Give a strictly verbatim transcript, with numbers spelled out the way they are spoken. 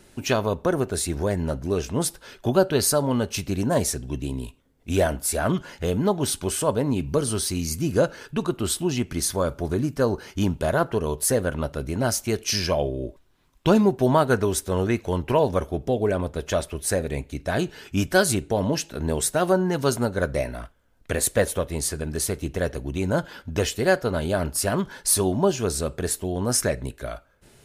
Получава първата си военна длъжност, когато е само на четиринайсет години. Ян Цян е много способен и бързо се издига, докато служи при своя повелител, императора от северната династия Чжоу. Той му помага да установи контрол върху по-голямата част от Северен Китай и тази помощ не остава невъзнаградена. През петстотин седемдесет и трета година дъщерята на Ян Цян се омъжва за престолонаследника.